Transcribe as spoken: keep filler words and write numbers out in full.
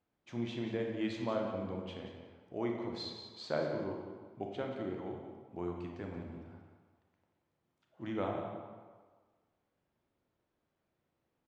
중심이 된 예수마을 공동체 오이코스 쌀그룹 목장교회로 모였기 때문입니다. 우리가